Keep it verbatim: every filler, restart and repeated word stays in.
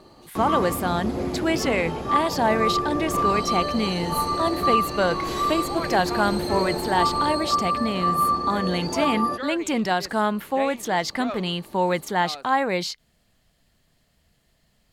Follow us on Twitter at Irish underscore Tech News, on Facebook, facebook.com forward slash Irish Tech News, on LinkedIn, linkedin.com forward slash company forward slash Irish